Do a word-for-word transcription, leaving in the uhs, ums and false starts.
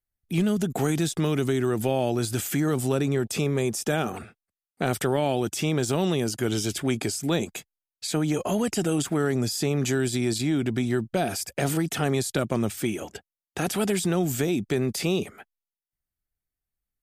You know, the greatest motivator of all is the fear of letting your teammates down. After all, a team is only as good as its weakest link. So you owe it to those wearing the same jersey as you to be your best every time you step on the field. That's why there's no vape in team.